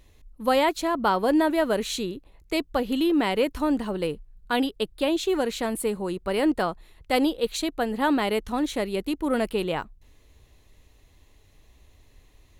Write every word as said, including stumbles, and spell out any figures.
वयाच्या बावन्नाव्या वर्षी ते पहिली मॅरेथॉन धावले आणि एक्याऐंशी वर्षांचे होईपर्यंत त्यांनी एकशे पंधरा मॅरेथॉन शर्यती पूर्ण केल्या.